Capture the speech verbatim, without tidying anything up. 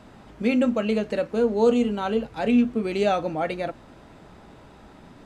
மீண்டும் பள்ளிகள் திறப்பு ஓரிரு நாளில் அறிவிப்பு வெளியாகும் அப்படிங்கிற